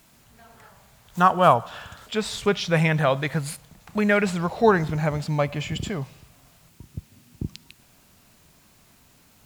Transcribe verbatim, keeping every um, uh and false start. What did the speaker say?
Not well. Not well. Just switch to the handheld because we noticed the recording's been having some mic issues too.